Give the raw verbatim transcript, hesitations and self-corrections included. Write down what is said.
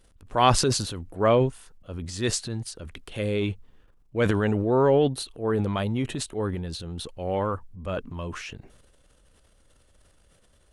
The processes of growth, of existence, of decay, whether in worlds or in the minutest organisms, are but motion.